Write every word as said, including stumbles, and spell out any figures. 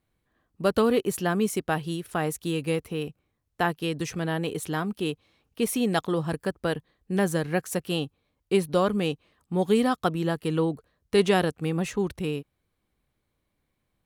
بطور اسلامی سپاہی فائز کیے گئے تھے تاکہ دشمنان اسلام کے کسی نقل و حرکت پر نظر رکھ سکیں اس دور میں مغیرہ قبیلہ کے لوگ تجارت میں مشہور تھے ۔